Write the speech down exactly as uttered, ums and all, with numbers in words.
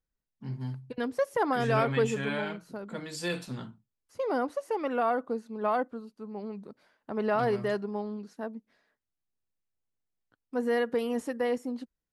Uhum. E não precisa ser a melhor Geralmente coisa do mundo, é sabe? camiseta, né? Sim, mas não precisa ser a melhor coisa, o melhor produto do mundo, a melhor ideia Aham. do mundo, sabe? Mas era bem essa ideia, assim,